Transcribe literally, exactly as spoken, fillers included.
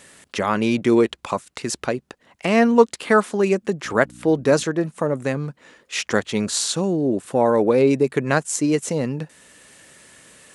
Johnny Dooit puffed his pipe and looked carefully at the dreadful desert in front of them, stretching so far away they could not see its end.